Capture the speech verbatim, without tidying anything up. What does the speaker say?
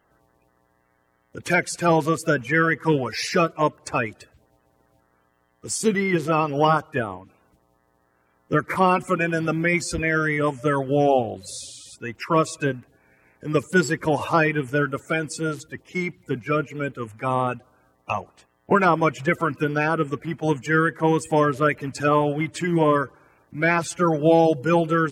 The text tells us that Jericho was shut up tight. The city is on lockdown. They're confident in the masonry of their walls. They trusted in the physical height of their defenses to keep the judgment of God out. We're not much different than that of the people of Jericho, as far as I can tell. We too are master wall builders.